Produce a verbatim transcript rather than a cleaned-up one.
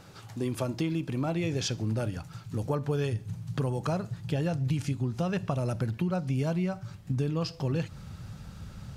de infantil y primaria y de secundaria, lo cual puede provocar que haya dificultades para la apertura diaria de los colegios.